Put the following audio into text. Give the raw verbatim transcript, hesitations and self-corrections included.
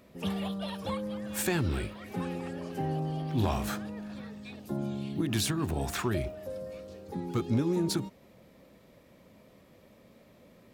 Family. Love. We deserve all three. But millions of